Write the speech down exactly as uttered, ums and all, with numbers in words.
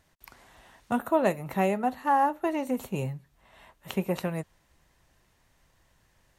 Mae'r coleg yn cae ym yr haf wedi dydd Llun, felly gallwn ni